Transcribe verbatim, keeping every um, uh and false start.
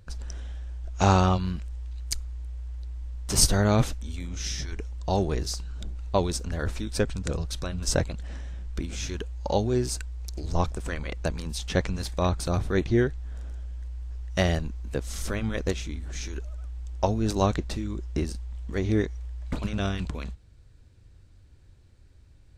Um, to start off, you should always, always, and there are a few exceptions that I'll explain in a second, but you should always lock the frame rate. That means checking this box off right here, and the frame rate that you should always lock it to is right here, twenty-nine point